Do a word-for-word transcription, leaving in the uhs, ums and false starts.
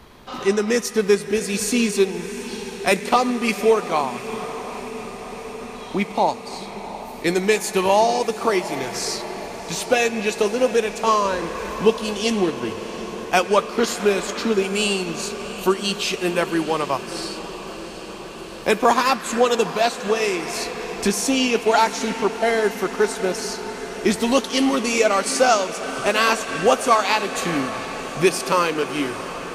in the midst of this busy season and come before God. We pause in the midst of all the craziness to spend just a little bit of time looking inwardly at what Christmas truly means for each and every one of us. And perhaps one of the best ways to see if we're actually prepared for Christmas is to look inwardly at ourselves and ask, what's our attitude this time of year?